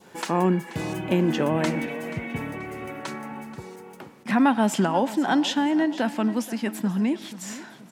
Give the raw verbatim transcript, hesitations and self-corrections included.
Frauen, enjoy. Kameras laufen anscheinend, davon wusste ich jetzt noch nichts.